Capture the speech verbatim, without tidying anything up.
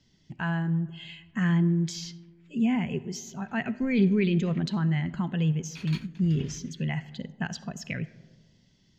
Um, and yeah, it was, I, I really, really enjoyed my time there. I can't believe it's been years since we left. That's quite scary.